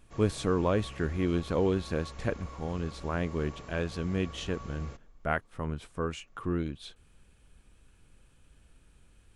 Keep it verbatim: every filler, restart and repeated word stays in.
With Sir Leicester, he was always as technical in his language as a midshipman back from his first cruise.